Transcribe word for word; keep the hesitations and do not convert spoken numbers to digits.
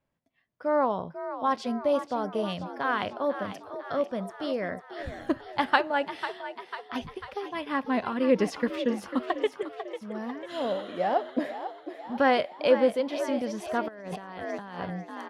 Girl, girl watching girl, baseball watching game, baseball guy game. opens guy opens beer. And I'm like, I think I might have my audio descriptions on. Wow. Yep. But it was interesting to discover that um,